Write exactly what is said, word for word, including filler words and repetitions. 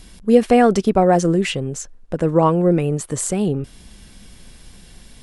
We have failed to keep our resolutions, but the wrong remains the same.